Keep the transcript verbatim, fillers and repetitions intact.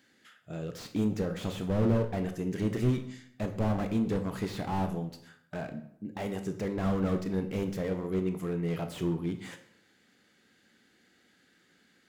Uh, dat is Inter Sassuolo, eindigt in drie drie. En Parma Inter van gisteravond uh, eindigde ternauwernood in een één twee overwinning voor de Nerazzurri.